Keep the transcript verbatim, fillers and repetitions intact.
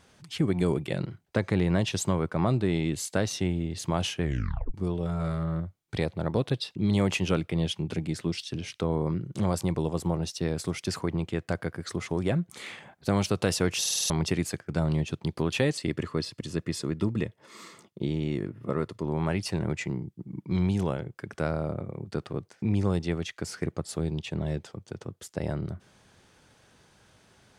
Here we go again. Так или иначе, с новой командой, с Тасей, с Машей было приятно работать. Мне очень жаль, конечно, дорогие слушатели, что у вас не было возможности слушать исходники так, как их слушал я, потому что Тася очень матерится, когда у нее что-то не получается, ей приходится перезаписывать дубли, и порой это было уморительно, очень мило, когда вот эта вот милая девочка с хрипотцой начинает вот это вот постоянно.